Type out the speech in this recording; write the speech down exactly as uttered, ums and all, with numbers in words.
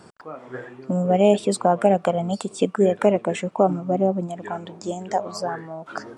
Imibare yashyizwe ahagaragara n'iki kigo yagaragaje ko umubare w'Abanyarwanda ugenda uzamuka